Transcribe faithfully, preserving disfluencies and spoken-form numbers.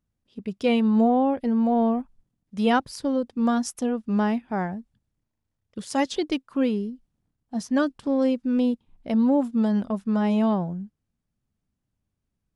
He became more and more the absolute master of my heart, to such a degree as not to leave me a movement of my own.